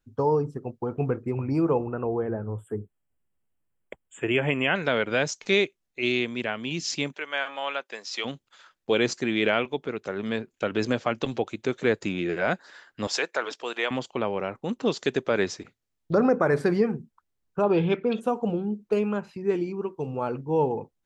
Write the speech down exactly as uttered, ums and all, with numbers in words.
todo y se con- puede convertir en un libro o una novela, no sé. Sería genial. La verdad es que, eh, mira, a mí siempre me ha llamado la atención poder escribir algo, pero tal vez me, tal vez me falta un poquito de creatividad. No sé, tal vez podríamos colaborar juntos. ¿Qué te parece? No me parece bien. ¿Sabes? He pensado como un tema así de libro, como algo